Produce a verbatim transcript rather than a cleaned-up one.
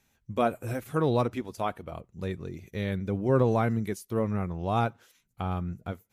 but I've heard a lot of people talk about lately, and the word alignment gets thrown around a lot. Um, I've